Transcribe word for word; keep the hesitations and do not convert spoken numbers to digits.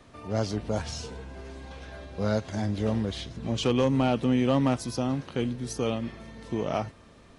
وظیفه است، باید انجام بشه. ماشاءالله مردم ایران مخصوصا خیلی دوست دارن تو